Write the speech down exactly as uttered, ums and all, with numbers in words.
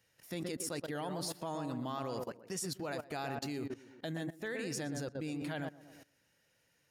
think it's like you're almost following a model of like, this is what I've got to do. And then thirties ends up being kind of